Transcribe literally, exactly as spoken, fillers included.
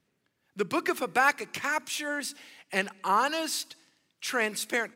The book of Habakkuk captures an honest, transparent,